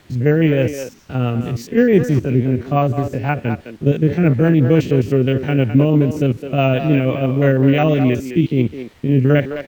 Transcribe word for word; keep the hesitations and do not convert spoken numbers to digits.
various um, experiences that are going to cause this to happen. The, the kind of burning bushes, or they're kind of moments of, uh, you know, of where reality is speaking in a direct